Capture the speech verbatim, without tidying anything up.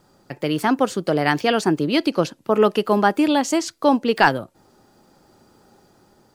Se caracterizan por su tolerancia a los antibióticos, por lo que combatirlas es complicado.